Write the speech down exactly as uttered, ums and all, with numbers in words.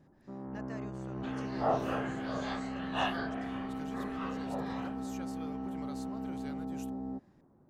Нотариусу Скажите мне, пожалуйста, когда мы сейчас будем рассматривать, я надеюсь, что...